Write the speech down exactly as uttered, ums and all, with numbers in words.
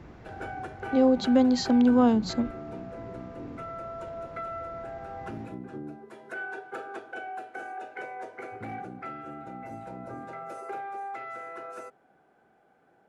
Я у тебя не сомневаются.